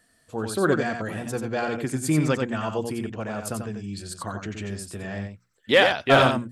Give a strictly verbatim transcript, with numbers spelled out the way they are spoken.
we're sort of apprehensive about it because it seems like a novelty to put out something that uses cartridges today. Yeah. yeah. Um,